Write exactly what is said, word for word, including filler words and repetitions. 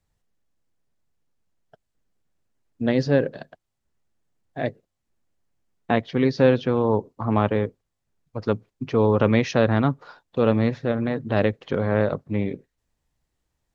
नहीं sir, actually sir जो हमारे मतलब जो रमेश सर है ना, तो रमेश सर ने डायरेक्ट जो है अपनी